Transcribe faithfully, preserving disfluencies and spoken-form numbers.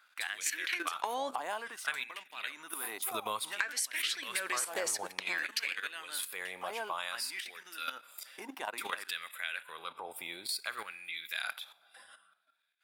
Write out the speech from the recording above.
all I mean, for the most part, I've especially noticed this with parenting. Was very much biased towards, uh, towards democratic or liberal views. Everyone knew that.